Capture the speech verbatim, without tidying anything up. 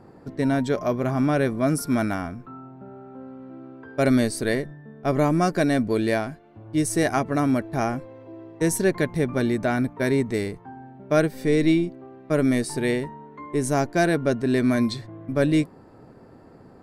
तेना जो अब्राहमा रे वंश मनान। परमेश्वरे अब्राहमा कने बोलिया कि से अपना मठा तेसरे कट्ठे बलिदान करी दे, पर फेरी परमेश्वरे इजाका रे बदले मंज बलि